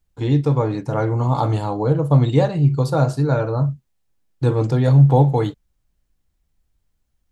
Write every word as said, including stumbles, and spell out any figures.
poquito para visitar a algunos a mis abuelos, familiares y cosas así, la verdad. De pronto viajo un poco y